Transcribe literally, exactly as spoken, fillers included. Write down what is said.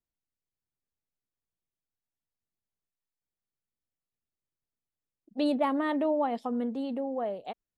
มีดราม่าด้วยคอมเมดี้ด้วย